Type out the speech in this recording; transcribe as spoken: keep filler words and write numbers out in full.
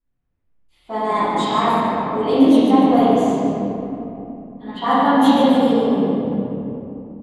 فانا مش عارفه، والانجليش بتاعي كويس. انا مش عارفه المشكله فين.